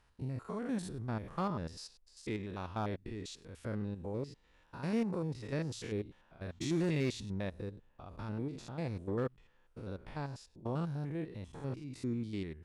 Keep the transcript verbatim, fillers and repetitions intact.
In accordance with my promise, stated a high-pitched, affirmative voice, I am going to demonstrate a divination method upon which I have worked for the past one hundred twenty-two years.